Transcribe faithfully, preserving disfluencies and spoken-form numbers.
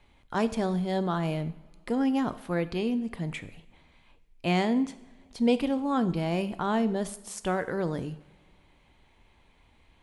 I tell him I am going out for a day in the country, and to make it a long day, I must start early.